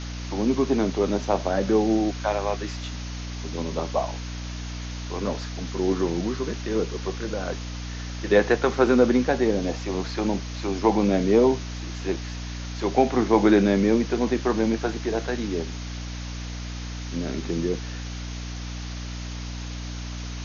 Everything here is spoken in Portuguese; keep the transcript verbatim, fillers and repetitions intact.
O único que não entrou nessa vibe é o cara lá da Steam, o dono da Valve. Falou, não, você comprou o jogo, o jogo é teu, é tua propriedade. E daí até estão fazendo a brincadeira, né? Se, eu, se, eu não, se o jogo não é meu, se, se, se eu compro o jogo e ele não é meu, então não tem problema em fazer pirataria. Não, entendeu?